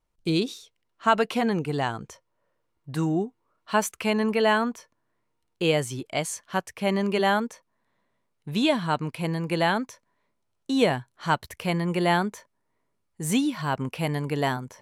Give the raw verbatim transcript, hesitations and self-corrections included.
Ich habe kennengelernt. Du hast kennengelernt. Er, sie, es hat kennengelernt. Wir haben kennengelernt. Ihr habt kennengelernt. Sie haben kennengelernt.